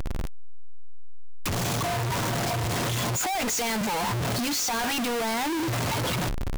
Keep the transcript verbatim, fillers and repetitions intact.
For example, you sabi duran?